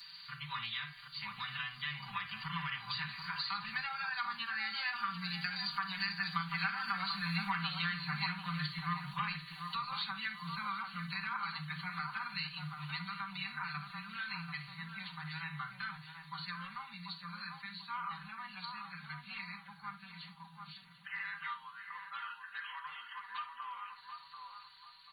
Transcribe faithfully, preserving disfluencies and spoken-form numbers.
Anilla se encuentran ya en Kuwait. Informa María José. A primera hora de la mañana de ayer, los militares españoles desmantelaron la base de Anilla y salieron con destino a Kuwait. Todos habían cruzado la frontera al empezar la tarde, incluyendo también a la célula de inteligencia española en Bagdad. José Bono, ministro de Defensa, hablaba en la sede del repliegue poco antes de su conclusión. Que acabo de